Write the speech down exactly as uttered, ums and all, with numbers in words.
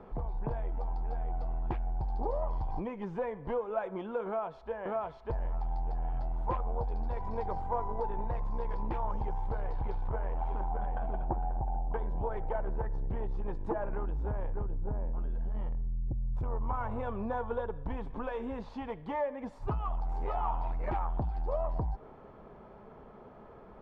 Niggas ain't built like me, look how I stand, how I stand. Fuckin' with the next nigga, fuckin' with the next nigga, knowing he a fan, he a fan, he a fan. Banks boy got his ex-bitch and it's tatted on his hand, on his hand, on his hand. To remind him, never let a bitch play his shit again, nigga suck, yeah, yeah.